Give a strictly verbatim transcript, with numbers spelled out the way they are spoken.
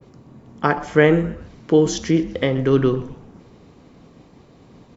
Art Friend Pho Street and Dodo